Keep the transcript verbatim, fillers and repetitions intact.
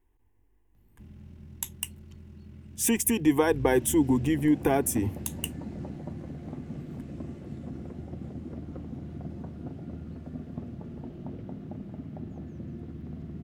sixty divided by two go give you thirty.